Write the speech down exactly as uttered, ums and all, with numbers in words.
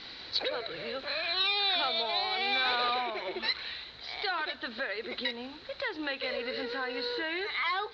It's troubling you. Come on now. Start at the very beginning. It doesn't make any difference how you say it.